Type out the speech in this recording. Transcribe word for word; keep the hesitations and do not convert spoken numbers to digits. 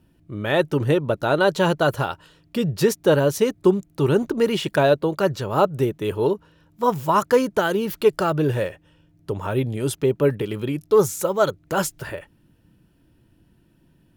मैं तुम्हें बताना चाहता था कि जिस तरह से तुम तुरंत मेरी शिकायतों का जवाब देते हो वह वाकई तारीफ़ के काबिल है। तुम्हारी न्यूज़पेपर डिलीवरी तो ज़बरदस्त है।